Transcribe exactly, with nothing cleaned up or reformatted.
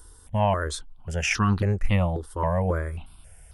Mars was a shrunken pill far away.